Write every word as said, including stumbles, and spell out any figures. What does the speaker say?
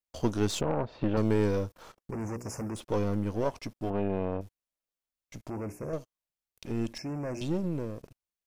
progression. Si jamais euh, au niveau de ta salle de sport il y a un miroir, tu pourrais, euh, tu pourrais le faire. Et tu imagines,